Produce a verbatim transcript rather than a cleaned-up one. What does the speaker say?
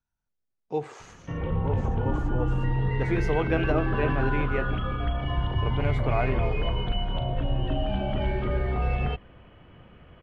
اوف اوف اوف اوف. ده في اصابات جامده قوي في ريال مدريد يا ابني. ربنا يستر علينا والله.